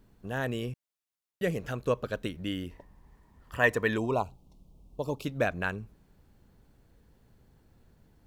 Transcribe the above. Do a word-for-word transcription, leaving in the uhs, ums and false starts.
หน้านี้ยังเห็นทำตัวปกติดีใครจะไปรู้ล่ะว่าเขาคิดแบบนั้น